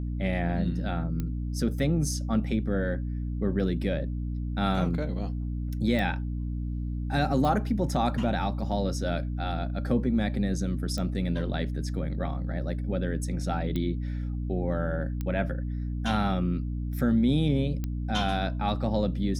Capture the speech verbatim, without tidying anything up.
And mm. um, so things on paper were really good. Um, okay, wow. Yeah. A, a lot of people talk about alcohol as a, a, a coping mechanism for something in their life that's going wrong, right? Like whether it's anxiety or whatever. Um, for me, uh, alcohol abuse